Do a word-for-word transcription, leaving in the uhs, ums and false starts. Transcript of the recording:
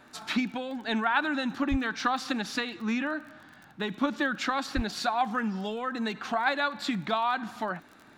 people, and rather than putting their trust in a state leader, they put their trust in a sovereign Lord, and they cried out to God for help.